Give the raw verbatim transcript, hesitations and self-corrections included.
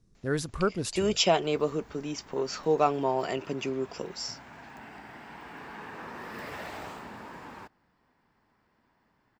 There is a purpose to it. Chat neighborhood police post, Hougang Mall and Penjuru Close.